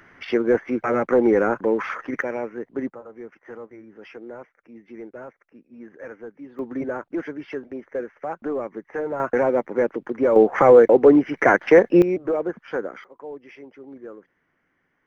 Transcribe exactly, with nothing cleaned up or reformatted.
ściągawki pana premiera, bo już kilka razy byli panowie oficerowie i z osiemnastki, i z dziewiętnastki, i z R Z I z Lublina, i oczywiście z ministerstwa. Była wycena, Rada Powiatu podjęła uchwałę o bonifikacie i byłaby sprzedaż, około dziesięć milionów.